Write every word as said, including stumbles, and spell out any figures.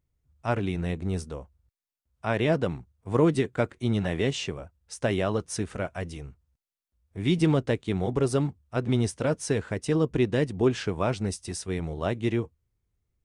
Орлиное гнездо. А рядом, вроде как и ненавязчиво, стояла цифра один. Видимо, таким образом администрация хотела придать больше важности своему лагерю